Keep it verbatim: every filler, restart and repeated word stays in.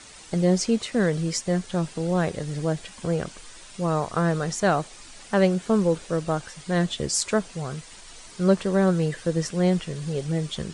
and as he turned he snuffed off the light of his electric lamp, while I myself, having fumbled for a box of matches, struck one, and looked around me for this lantern he had mentioned.